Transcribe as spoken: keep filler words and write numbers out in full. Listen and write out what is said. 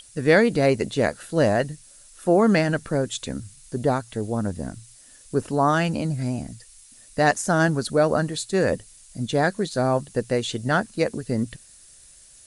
The very day that Jack fled, four men approached him, the doctor one of them, with line in hand. That sign was well understood, and Jack resolved that they should not get within